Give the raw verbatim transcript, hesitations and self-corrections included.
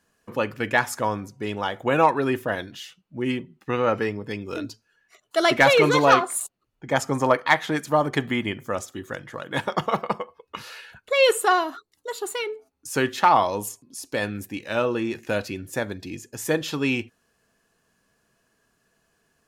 like the Gascons being like, we're not really French. We prefer being with England. They're like, the Gascons are like, us. The Gascons are like, actually, it's rather convenient for us to be French right now. Please, sir, let us in. So Charles spends the early thirteen seventies essentially